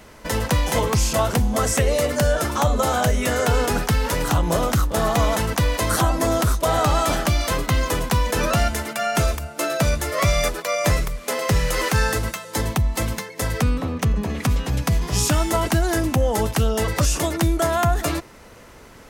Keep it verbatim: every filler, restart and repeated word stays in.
Ошағыма сені алайын, қамықпа, қамықпа. Жанардың оты ұшқында